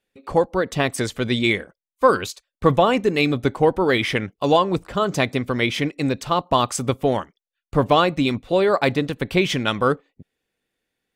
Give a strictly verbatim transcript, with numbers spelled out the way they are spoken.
Corporate taxes for the year. First, provide the name of the corporation along with contact information in the top box of the form. Provide the employer identification number.